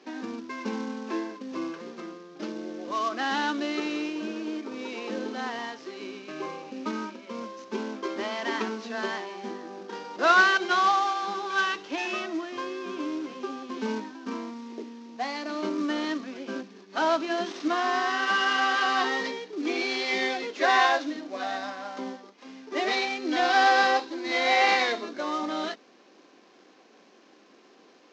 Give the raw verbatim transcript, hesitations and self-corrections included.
What I made realizing that I'm trying. Oh, I know I can't win that old memory of your smile. It nearly drives me wild. There ain't nothing ever gonna